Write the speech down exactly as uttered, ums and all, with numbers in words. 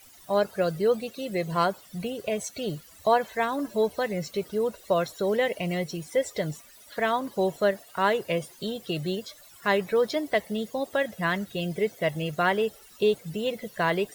और प्रौद्योगिकी विभाग डी एस टी और Fraunhofer institute for solar energy systems Fraunhofer I S E के बीच हाइड्रोजन तकनीकों पर ध्यान केंद्रित करने वाले एक दीर्घकालिक